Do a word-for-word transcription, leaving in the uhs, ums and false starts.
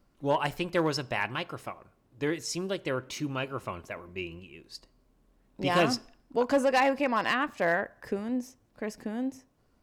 Well, I think there was a bad microphone. There, it seemed like there were two microphones that were being used. Because, yeah. Well, because the guy who came on after, Coons, Chris Coons.